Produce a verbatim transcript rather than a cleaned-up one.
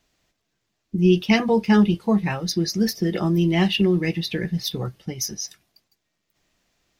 The Campbell County Courthouse was listed on the National Register of Historic Places.